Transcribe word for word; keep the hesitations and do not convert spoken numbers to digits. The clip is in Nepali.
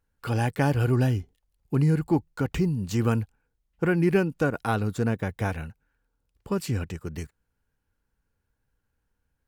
कलाकारहरूलाई उनीहरूको कठिन जीवन र निरन्तर आलोचनाका कारण पछि हटेको देख्